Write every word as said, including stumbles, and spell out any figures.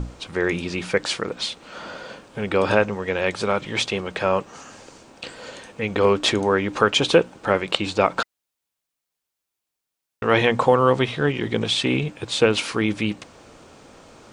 It's a very easy fix for this. I'm going to go ahead and we're going to exit out of your Steam account and go to where you purchased it, private keys dot com. In the right hand corner over here, you're going to see it says free V P N.